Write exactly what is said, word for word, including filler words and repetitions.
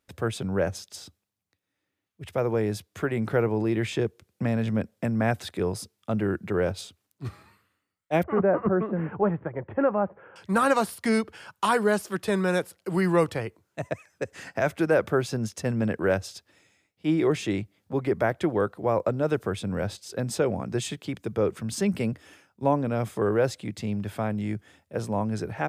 the person rests, which, by the way, is pretty incredible leadership, management, and math skills under duress. After that person... Wait a second. Ten of us, nine of us scoop. I rest for ten minutes. We rotate. After that person's ten-minute rest, he or she will get back to work while another person rests, and so on. This should keep the boat from sinking long enough for a rescue team to find you as long as it happens.